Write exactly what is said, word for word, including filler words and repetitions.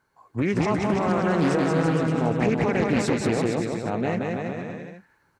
위드하프만은 이사는 뭐 페이퍼랩이 있었어요. 그 다음에